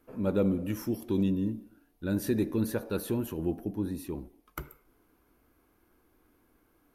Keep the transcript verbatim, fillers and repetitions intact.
Madame Dufour-Tonini, lancer des concertations sur vos propositions.